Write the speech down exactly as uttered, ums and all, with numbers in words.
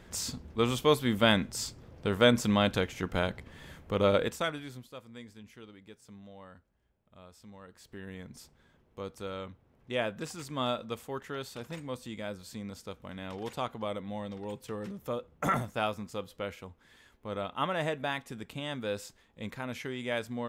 Those are supposed to be vents. They're vents in my texture pack. But uh, it's time to do some stuff and things to ensure that we get some more, uh, some more experience. But uh, yeah, this is my the fortress. I think most of you guys have seen this stuff by now. We'll talk about it more in the World Tour, the th thousand sub special. But uh, I'm gonna head back to the canvas and kind of show you guys more